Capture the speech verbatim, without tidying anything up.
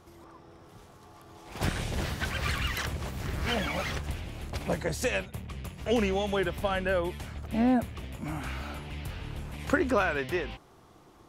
Like I said, only one way to find out. Yeah. Pretty glad I did.